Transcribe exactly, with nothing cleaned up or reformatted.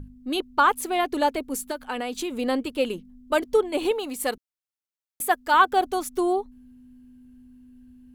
मी पाच वेळा तुला ते पुस्तक आणायची विनंती केली पण तू नेहमी विसरतोस. असं का करतोस तू?